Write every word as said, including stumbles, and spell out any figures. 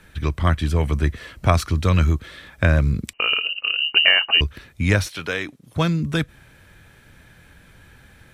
Political parties over the Paschal Donoghue um, yesterday when they